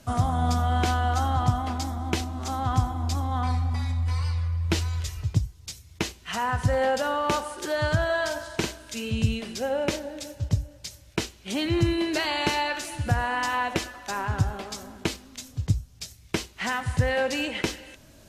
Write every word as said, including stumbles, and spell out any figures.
I fed off the fever, embarrassed by the crowd. I felt he